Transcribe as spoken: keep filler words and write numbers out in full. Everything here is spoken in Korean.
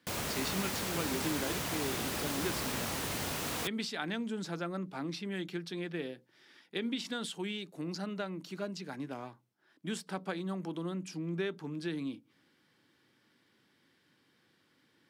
재심을 청구할 예정이다 이렇게 입장을 올렸습니다. 엠비씨 안영준 사장은 방심위의 결정에 대해 엠비씨는 소위 공산당 기관지가 아니다. 뉴스타파 인용 보도는 중대범죄행위